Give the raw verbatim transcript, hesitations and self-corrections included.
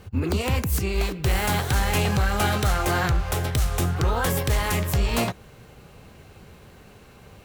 Мне тебя, ай, мало-мало, просто